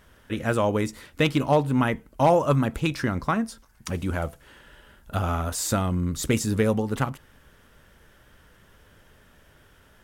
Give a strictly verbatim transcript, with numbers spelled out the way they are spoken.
As always, thank you to all of my all of my Patreon clients. I do have uh, some spaces available at the top.